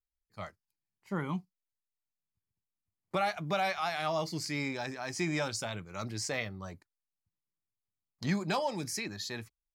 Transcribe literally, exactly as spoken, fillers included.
card. True. But I but I I also see I, I see the other side of it. I'm just saying, like, you no one would see this shit if